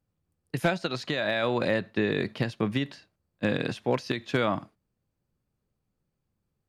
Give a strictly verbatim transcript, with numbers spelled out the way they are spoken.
Det første, der sker, er jo, at øh, Kasper Hvidt, øh, sportsdirektør,